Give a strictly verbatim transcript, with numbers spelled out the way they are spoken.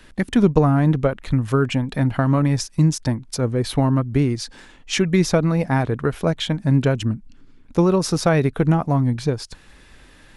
if to the blind but convergent and harmonious instincts of a swarm of bees should be suddenly added reflection and judgment, the little society could not long exist.